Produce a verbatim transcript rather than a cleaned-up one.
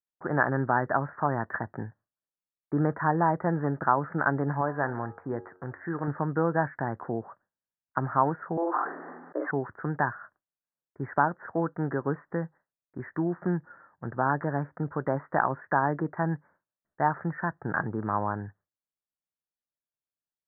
in einen Wald aus Feuertreppen. Die Metallleitern sind draußen an den Häusern montiert und führen vom Bürgersteig hoch, am Haus hoch bis hoch zum Dach. Die schwarz-roten Gerüste, die Stufen und waagerechten Podeste aus Stahlgittern werfen Schatten an die Mauern.